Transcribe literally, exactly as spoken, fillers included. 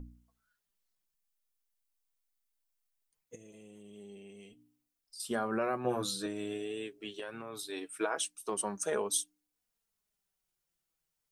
Eh, si habláramos de villanos de Flash, pues todos son feos.